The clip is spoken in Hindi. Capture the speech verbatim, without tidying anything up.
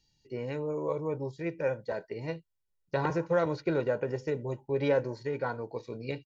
हैं और वो दूसरी तरफ जाते हैं जहां से थोड़ा मुश्किल हो जाता है, जैसे भोजपुरी या दूसरे गानों को सुनिए